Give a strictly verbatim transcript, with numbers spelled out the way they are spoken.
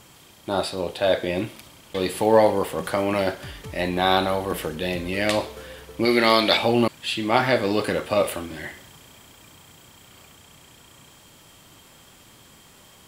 Nice little tap in. Four over for Kona and nine over for Danielle. Moving on to hole number. She might have a look at a putt from there.